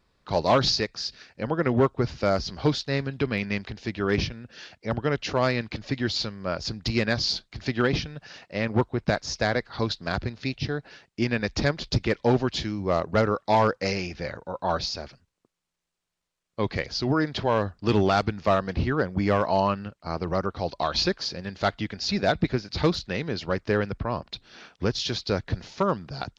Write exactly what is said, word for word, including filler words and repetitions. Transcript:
called R six, and we're going to work with uh, some host name and domain name configuration, and we're going to try and configure some uh, some D N S configuration and work with that static host mapping feature in an attempt to get over to uh, router R A there, or R seven. Okay, so we're into our little lab environment here, and we are on uh, the router called R six, and in fact you can see that because its host name is right there in the prompt. Let's just uh, confirm that